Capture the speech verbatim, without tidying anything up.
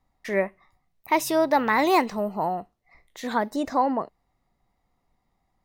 时，他羞得满脸通红，只好低头猛